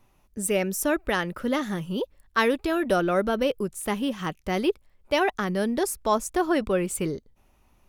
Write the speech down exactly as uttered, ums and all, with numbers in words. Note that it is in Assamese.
জেমছৰ প্ৰাণখোলা হাঁহি আৰু তেওঁৰ দলৰ বাবে উৎসাহী হাততালিত তেওঁৰ আনন্দ স্পষ্ট হৈ পৰিছিল